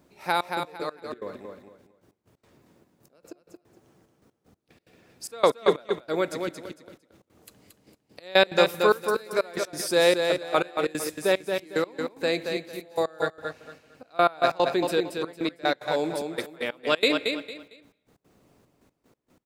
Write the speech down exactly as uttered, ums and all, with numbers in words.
how are you doing? So, I went to Cuba. And the first thing that I should say about it is thank you. Thank you for uh, helping to bring me back home to my family.